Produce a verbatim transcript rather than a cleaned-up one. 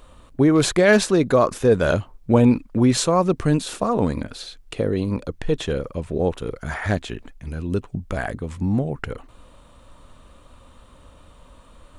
We were scarcely got thither when we saw the prince following us, carrying a pitcher of water, a hatchet, and a little bag of mortar.